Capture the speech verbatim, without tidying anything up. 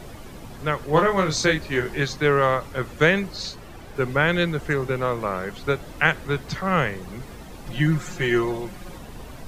Now, what I want to say to you is there are events, the man in the field in our lives, that at the time you feel